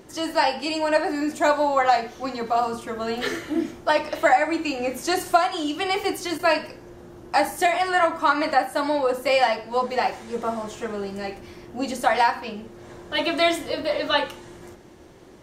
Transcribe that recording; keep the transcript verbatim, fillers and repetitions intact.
It's just like getting one of us in trouble, or like when your butthole's shriveling. Like for everything, it's just funny. Even if it's just like a certain little comment that someone will say, like we'll be like, your butthole's shriveling. Like we just start laughing. Like if there's if, if like